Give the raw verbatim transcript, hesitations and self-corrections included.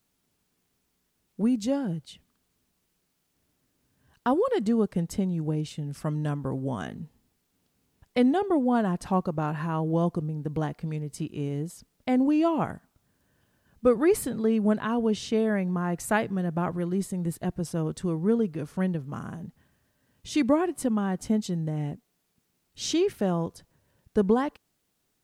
we judge. I want to do a continuation from number one. In number one, I talk about how welcoming the Black community is, and we are. But recently, when I was sharing my excitement about releasing this episode to a really good friend of mine, she brought it to my attention that she felt the Black